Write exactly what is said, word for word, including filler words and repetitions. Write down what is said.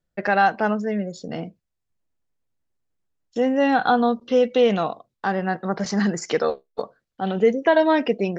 だから楽しみですね。全然、あの、ペイペイの、あれな、私なんですけど、あの、デジタルマーケティン